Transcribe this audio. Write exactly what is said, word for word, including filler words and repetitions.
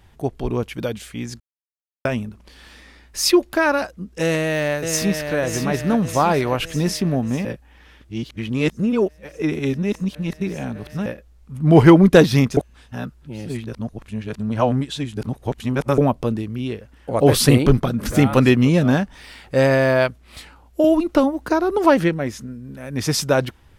incorporou a atividade física, está indo. Se o cara é, se inscreve, é, mas não é, vai, eu acho que nesse momento morreu muita gente. Com a pandemia, ou, ou sem, sem, sem pandemia, né? É, ou então o cara não vai ver mais necessidade de